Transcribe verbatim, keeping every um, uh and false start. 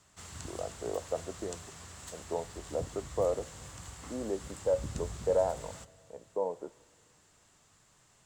durante bastante tiempo, entonces las preparas y le quitas los granos. Entonces